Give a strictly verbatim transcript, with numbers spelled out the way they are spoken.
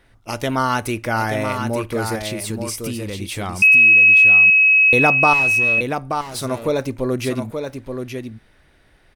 La tematica, la tematica è molto esercizio, è di, molto stile, esercizio diciamo. di stile, diciamo. E la base, e la base sono quella tipologia sono di quella tipologia di